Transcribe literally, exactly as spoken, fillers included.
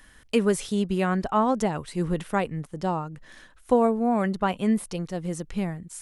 It was he beyond all doubt who had frightened the dog, forewarned by instinct of his appearance.